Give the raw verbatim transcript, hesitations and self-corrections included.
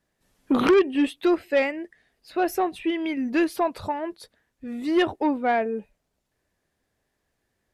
Rue du Stauffen, soixante-huit mille deux cent trente Vire-au-Val